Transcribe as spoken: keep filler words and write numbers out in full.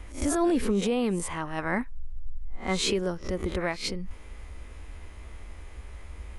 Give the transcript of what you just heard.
"'Tis only from James, however," as she looked at the direction.